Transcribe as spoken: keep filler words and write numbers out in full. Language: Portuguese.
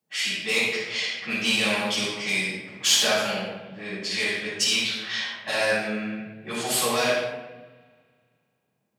feedback, que me digam aquilo que gostavam de, de ver debatido. Um, eu vou falar